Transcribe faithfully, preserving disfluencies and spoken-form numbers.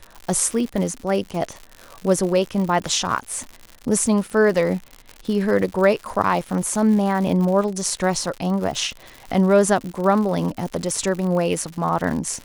asleep in his blanket, was awakened by the shots. Listening further, he heard a great cry from some man in mortal distress or anguish, and rose up grumbling at the disturbing ways of moderns.